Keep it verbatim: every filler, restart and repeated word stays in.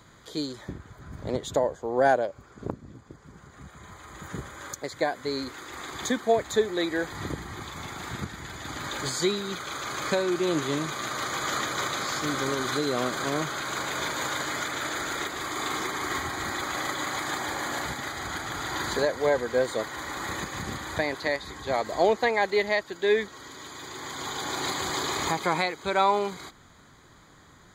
key, and it starts right up. It's got the two point two liter Z code engine. See the little Z on it now. So that Weber does a fantastic job. The only thing I did have to do after I had it put on,